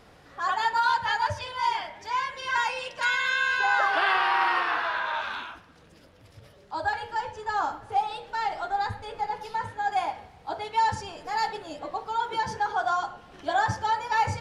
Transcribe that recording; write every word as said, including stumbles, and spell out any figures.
花の楽しむ準備はいいかー。踊り子一同精一杯踊らせていただきますので、お手拍子並びにお心拍子のほどよろしくお願いします。